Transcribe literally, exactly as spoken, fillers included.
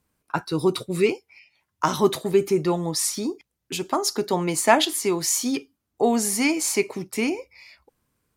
à te retrouver, à retrouver tes dons aussi. Je pense que ton message, c'est aussi oser s'écouter,